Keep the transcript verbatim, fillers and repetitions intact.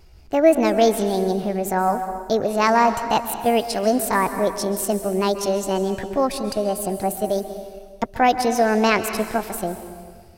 There was no reasoning in her resolve. It was allied to that spiritual insight which, in simple natures and in proportion to their simplicity, approaches or amounts to prophecy.